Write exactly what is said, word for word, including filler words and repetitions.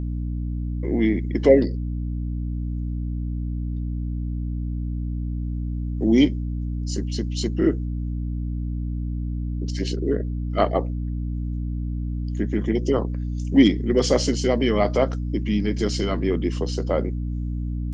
Oui. Et toi? Oui. C'est c'est c'est peu. C'est c'est- ouais. Ah, ah, que, que, que l'Inter. Oui, le Barça, c'est c'est la meilleure attaque. Et puis l'Inter, c'est la meilleure défense cette année.